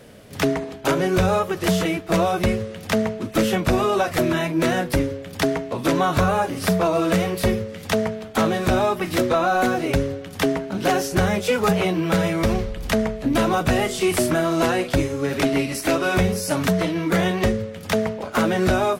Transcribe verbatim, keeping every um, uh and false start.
I'm in love with the shape of you. We push and pull like a magnet do. Although my heart is falling too, I'm in love with your body. And last night you were in my room, and now my bedsheets smell like you. Every day discovering something brand new. Well, I'm in love.